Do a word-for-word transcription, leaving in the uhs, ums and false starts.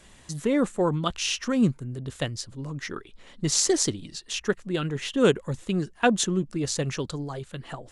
therefore much strength in the defense of luxury. Necessities, strictly understood, are things absolutely essential to life and health.